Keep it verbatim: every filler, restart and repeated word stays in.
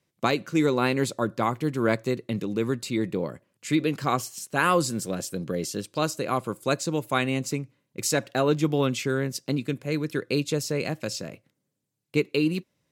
Bite Clear aligners are doctor-directed and delivered to your door. Treatment costs thousands less than braces, plus they offer flexible financing, accept eligible insurance, and you can pay with your H S A F S A. Get eighty